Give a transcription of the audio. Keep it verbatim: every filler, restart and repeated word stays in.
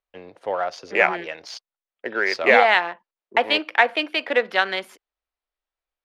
for us as an Yeah. audience. Agreed. So Yeah. Yeah. I Mhm. think I think they could have done this